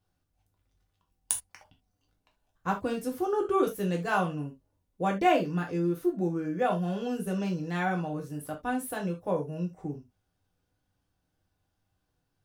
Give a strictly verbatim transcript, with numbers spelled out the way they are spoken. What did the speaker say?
Akwantufo no dur Senegal no, wɔdai ma ewefo bowewia hɔn nzema nyinara ma wɔdze nsapansa ne kɔɔ hɔn kurom.